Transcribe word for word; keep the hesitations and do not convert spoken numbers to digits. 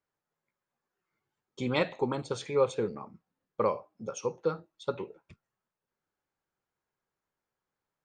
Quimet comença a escriure el seu nom, però, de sobte, s'atura.